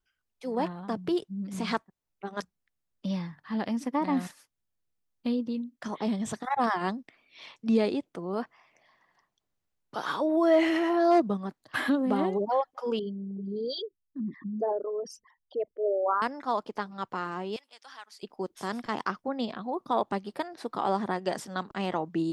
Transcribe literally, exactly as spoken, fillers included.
Cuek Oh, tapi mm-mm. sehat banget. Iya, kalau yang sekarang, Nah, Aidin. kalau yang sekarang dia itu bawel banget. Bawel. Bawel, clingy, Mm-mm. terus kepoan. Kalau kita ngapain itu harus ikutan. Kayak aku nih, aku kalau pagi kan suka olahraga senam aerobik.